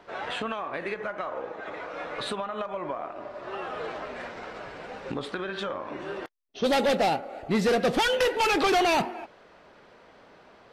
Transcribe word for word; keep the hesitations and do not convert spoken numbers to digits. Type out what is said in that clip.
শোনো, এদিকে তাকাও, সুবহানাল্লাহ বলবা। বুঝতে পেরেছ? সোজা কথা, নিজেরা তো পণ্ডিত মনে করো না।